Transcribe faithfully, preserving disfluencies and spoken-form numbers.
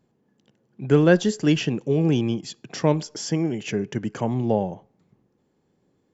The legislation only needs Trump's signature to become law.